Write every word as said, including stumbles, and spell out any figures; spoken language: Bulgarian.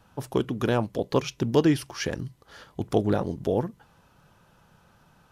в който Греъм Потър ще бъде изкушен от по-голям отбор